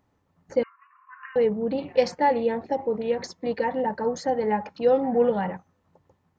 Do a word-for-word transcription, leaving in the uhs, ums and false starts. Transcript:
Según el Tratado de Buri, esta alianza podría explicar la causa de la acción búlgara.